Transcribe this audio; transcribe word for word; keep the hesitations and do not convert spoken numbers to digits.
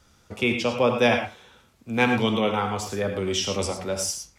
a két csapat, de nem gondolnám azt, hogy ebből is sorozat lesz.